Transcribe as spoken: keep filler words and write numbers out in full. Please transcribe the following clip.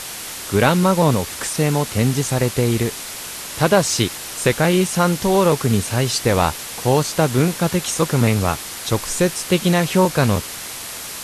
グランマ号の複製も展示されている。ただし、世界遺産登録に際しては、こうした文化的側面は、直接的な評価の